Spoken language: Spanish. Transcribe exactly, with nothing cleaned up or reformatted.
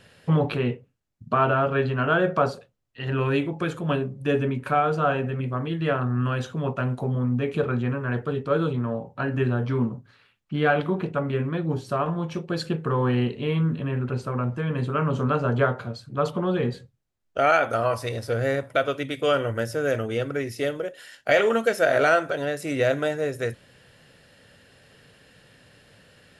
como que para rellenar arepas, eh, lo digo pues como el- desde mi casa, desde mi familia, no es como tan común de que rellenen arepas y todo eso, sino al desayuno. Y algo que también me gustaba mucho pues que probé en, en el restaurante venezolano son las hallacas. ¿Las conoces? Ah, no, sí, eso es el plato típico en los meses de noviembre y diciembre. Hay algunos que se adelantan, es decir, ya el mes de, de